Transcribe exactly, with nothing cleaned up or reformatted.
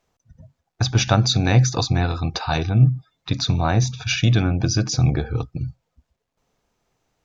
Es bestand zunächst aus mehreren Teilen, die zumeist verschiedenen Besitzern gehörten.